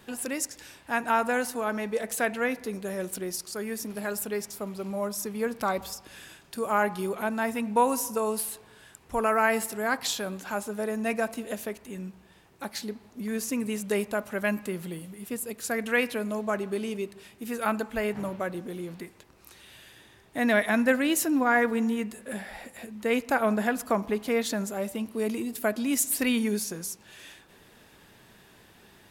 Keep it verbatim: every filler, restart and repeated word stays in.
health risks, and others who are maybe exaggerating the health risks, so using the health risks from the more severe types to argue. And I think both those polarized reactions has a very negative effect in actually using this data preventively. If it's exaggerated, nobody believed it. If it's underplayed, nobody believed it. Anyway, and the reason why we need uh, data on the health complications, I think we need it for at least three uses.